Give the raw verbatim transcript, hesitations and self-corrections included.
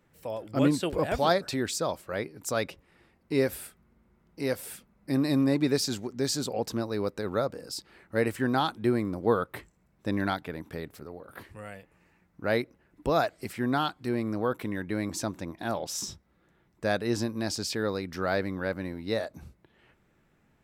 thought whatsoever. I mean, apply it to yourself, right? It's like if, if, and, and maybe this is, this is ultimately what the rub is, right? If you're not doing the work, then you're not getting paid for the work. Right. Right. But if you're not doing the work and you're doing something else that isn't necessarily driving revenue yet,